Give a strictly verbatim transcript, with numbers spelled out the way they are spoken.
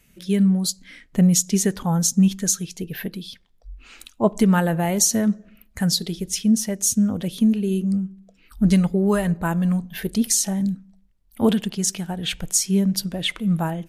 reagieren musst, dann ist diese Trance nicht das Richtige für dich. Optimalerweise kannst du dich jetzt hinsetzen oder hinlegen und in Ruhe ein paar Minuten für dich sein. Oder du gehst gerade spazieren, zum Beispiel im Wald.